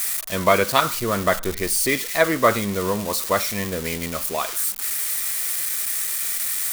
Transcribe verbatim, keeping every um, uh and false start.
And by the time he went back to his seat, everybody in the room was questioning the meaning of life.